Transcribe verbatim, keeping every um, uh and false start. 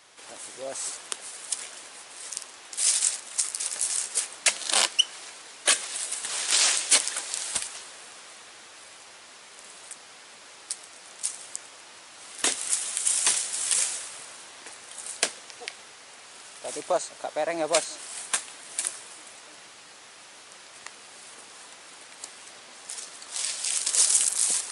Kasih gas. Tadi bos, agak pereng ya bos.